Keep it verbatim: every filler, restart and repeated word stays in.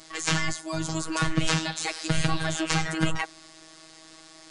His last words was my name. Now check it. I'm resurrecting the